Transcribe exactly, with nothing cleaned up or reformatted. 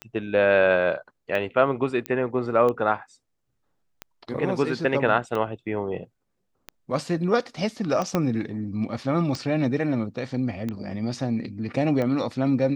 ال يعني فاهم، الجزء التاني والجزء الاول كان احسن. يمكن خلاص الجزء قشطة التاني كان طب. احسن واحد فيهم يعني. بس دلوقتي تحس ان اصلا ال- الم- الافلام المصريه نادرا لما بتلاقي فيلم حلو، يعني مثلا اللي كانوا بيعملوا افلام